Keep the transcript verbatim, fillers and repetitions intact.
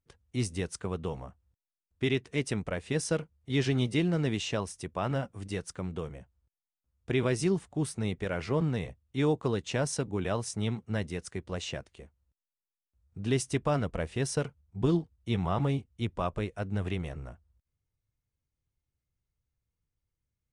из детского дома. Перед этим профессор еженедельно навещал Степана в детском доме. Привозил вкусные пирожные и около часа гулял с ним на детской площадке. Для Степана профессор был и мамой, и папой одновременно.